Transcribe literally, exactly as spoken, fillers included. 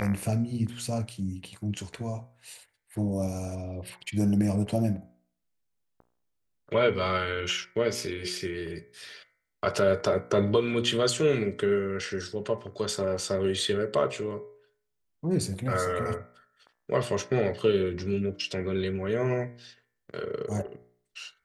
tu une famille et tout ça qui, qui compte sur toi. Faut, euh, faut que tu donnes le meilleur de toi-même. Ouais, bah, euh, je- ouais, c'est, c'est, ah, t'as, t'as, t'as de bonnes motivations, donc euh, je, je vois pas pourquoi ça, ça réussirait pas, tu vois. Oui, c'est clair, c'est clair. Euh, ouais, franchement, après, euh, du moment que tu t'en donnes les moyens, euh, Ouais.